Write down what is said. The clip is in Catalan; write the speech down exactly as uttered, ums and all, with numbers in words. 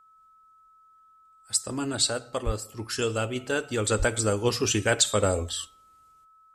Està amenaçat per la destrucció d'hàbitat i els atacs de gossos i gats ferals.